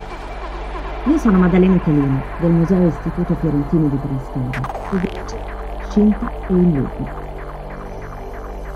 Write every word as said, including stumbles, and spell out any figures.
Io sono Maddalena Chelini, del Museo Istituto Fiorentino di Preistoria, e vi racconto Scinta e il lupo.